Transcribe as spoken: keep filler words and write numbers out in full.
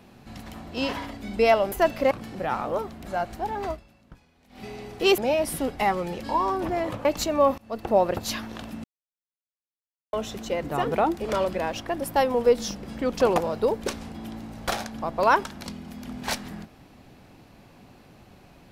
i belom. Sad krećemo, bravo, zatvaramo. I mesu, evo mi ovde, krećemo od povrća. Malo šećerca i malo graška, da stavimo već ključalu vodu. Opala.